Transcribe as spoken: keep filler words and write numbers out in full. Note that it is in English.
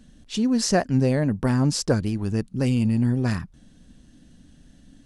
She was settin' there in a brown study with it layin' in her lap.